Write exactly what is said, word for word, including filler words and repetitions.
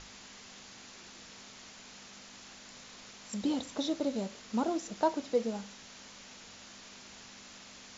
сбер скажи привет маруся как у тебя дела